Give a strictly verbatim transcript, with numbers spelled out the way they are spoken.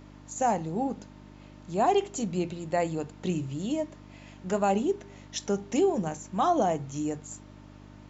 Салют! Ярик тебе передает привет, говорит, что ты у нас молодец.